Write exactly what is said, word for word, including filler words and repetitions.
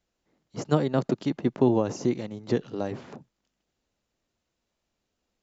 it's not enough to keep people who are sick and injured alive